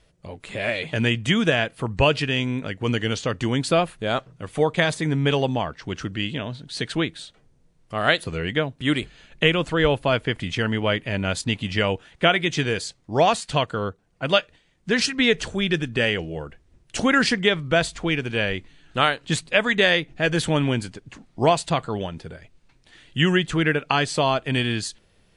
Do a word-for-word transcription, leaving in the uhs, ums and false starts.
Okay. And they do that for budgeting, like when they're going to start doing stuff. Yeah. They're forecasting the middle of March, which would be, you know, six weeks. All right. So there you go. Beauty. eight oh three oh five five oh, Jeremy White and uh, Sneaky Joe. Got to get you this. Ross Tucker, I'd like. There should be a Tweet of the Day award. Twitter should give Best Tweet of the Day. All right. Just every day, had this one wins it. Ross Tucker won today. You retweeted it. I saw it, and it is